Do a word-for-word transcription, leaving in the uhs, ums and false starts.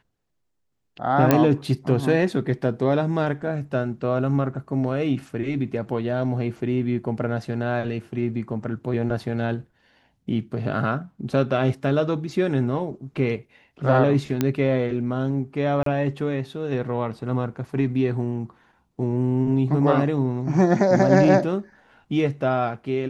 Ah, ¿Sabes? Lo no. chistoso Ujú. es eso, que está todas las marcas, están todas las marcas como hey, Freebie, te apoyamos, hey, Freebie, compra nacional, hey, Freebie, compra el pollo nacional. Y pues, ajá, o sea, ahí están las dos visiones, ¿no? Que da la Claro. visión de que el man que habrá hecho eso de robarse la marca Freebie es un, un hijo Un de madre, col- un, un maldito. Y está que